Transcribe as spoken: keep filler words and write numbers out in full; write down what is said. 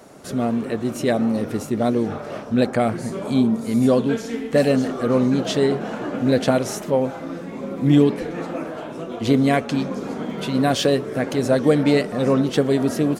ósma edycja Festiwalu Mleka i Miodu. Teren rolniczy, mleczarstwo, miód, ziemniaki, czyli nasze takie zagłębie rolnicze województwa.